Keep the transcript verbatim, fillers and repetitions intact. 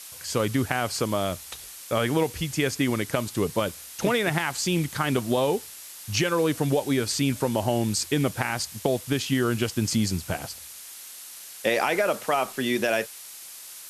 So I do have some uh, like a little P T S D when it comes to it. But twenty and a half seemed kind of low, generally from what we have seen from Mahomes in the past, both this year and just in seasons past. Hey, I got a prop for you that I